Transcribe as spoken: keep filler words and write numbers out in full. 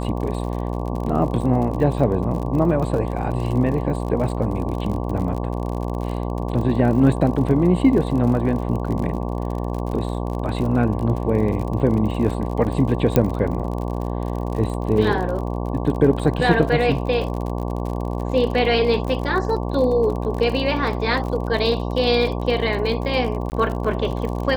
Sí, pues, no, pues no, ya sabes, ¿no? No me vas a dejar, y si me dejas te vas conmigo y chin, la matan. Entonces ya no es tanto un feminicidio, sino más bien fue un crimen, pues, pasional, no fue un feminicidio por el simple hecho de ser mujer, ¿no? Este, claro. Entonces, pero pues aquí claro, pero así. este, sí, pero en este caso, tú, tú que vives allá, ¿tú crees que, que realmente, por, porque es que fue